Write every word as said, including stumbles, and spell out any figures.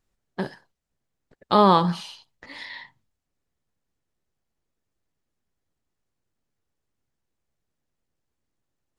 Ờ, ờ,